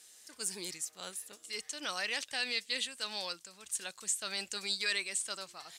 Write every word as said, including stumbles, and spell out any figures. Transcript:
Tu cosa mi hai risposto? Ti ho detto no, in realtà mi è piaciuto molto, forse l'accostamento migliore che è stato fatto.